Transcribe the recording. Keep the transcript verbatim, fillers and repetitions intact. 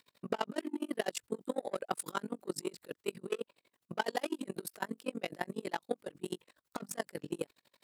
بابر نے راجپوتوں اور افغانوں کو زیر کرتے ہوئے بالائی ہندوستان کے میدانی علاقوں پر بھی قبضہ کر لیا۔